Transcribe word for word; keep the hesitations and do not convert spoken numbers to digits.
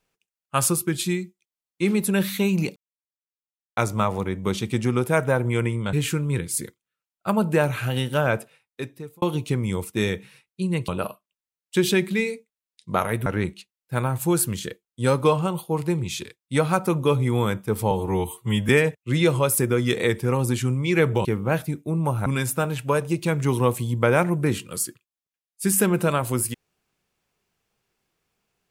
حساس به چی؟ این میتونه خیلی از موارد باشه که جلوتر در میان این بهشون میرسیم. اما در حقیقت اتفاقی که میفته اینه که حالا چه شکلی؟ برای درک تنفس میشه یا گاهن خورده میشه یا حتی گاهی اون اتفاق رخ میده ریه ها صدای اعتراضشون میره با که وقتی اون ما دونستنش باید یکم جغرافیایی بدن رو بشناسیم. سیستم تنفسی